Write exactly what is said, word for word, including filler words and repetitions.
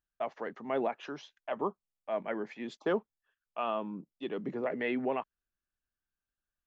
stuff right from my lectures ever. Um, I refuse to, um, you know, because I may want to